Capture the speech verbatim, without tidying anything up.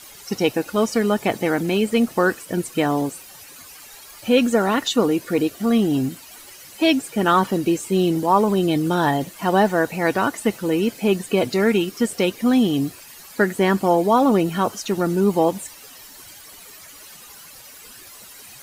to take a closer look at their amazing quirks and skills. Pigs are actually pretty clean. Pigs can often be seen wallowing in mud. However, paradoxically, pigs get dirty to stay clean. For example, wallowing helps to remove old